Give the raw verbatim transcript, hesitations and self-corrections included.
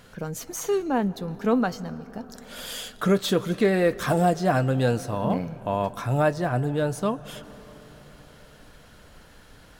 그런 슴슴한 좀 그런 맛이 납니까? 그렇죠. 그렇게 강하지 않으면서 네. 어, 강하지 않으면서